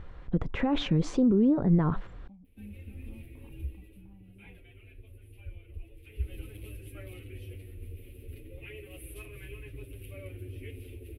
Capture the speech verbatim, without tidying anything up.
but the treasure seemed real enough.